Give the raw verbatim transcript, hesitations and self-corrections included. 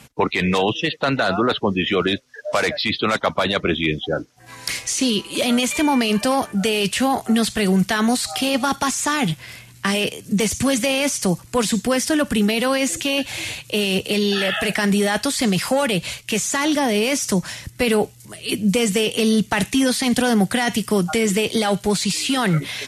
porque no se están dando las condiciones para que exista una campaña presidencial. Sí, en este momento, de hecho, nos preguntamos qué va a pasar después de esto. Por supuesto, lo primero es que eh, el precandidato se mejore, que salga de esto, pero desde el Partido Centro Democrático, desde la oposición,